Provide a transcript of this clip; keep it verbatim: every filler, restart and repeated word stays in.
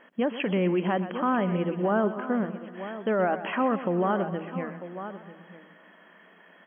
Yesterday we had pie made of wild currants. There are a powerful lot of them here.